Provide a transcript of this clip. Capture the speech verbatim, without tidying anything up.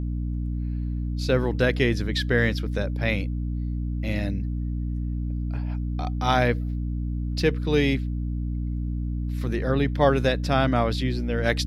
several decades of experience with that paint, and I typically, for the early part of that time, I was using their X